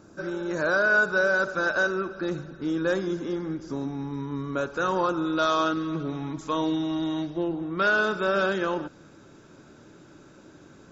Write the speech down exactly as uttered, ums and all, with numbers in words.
هذا فألقه إليهم ثم تول عنهم فانظر ماذا يرجعون